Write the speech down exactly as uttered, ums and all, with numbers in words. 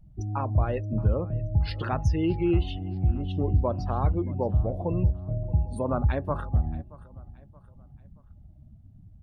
Mitarbeitende strategisch nicht nur über Tage, über Wochen, sondern einfach